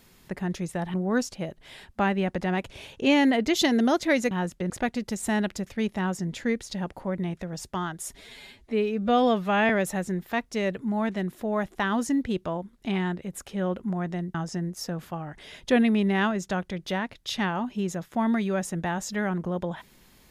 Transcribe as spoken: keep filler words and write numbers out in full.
the countries that have been worst hit by the epidemic. In addition, the military has been expected to send up to three thousand troops to help coordinate the response. The Ebola virus has infected more than four thousand people, and it's killed more than one thousand so far. Joining me now is Doctor Jack Chow. He's a former U S ambassador on global health.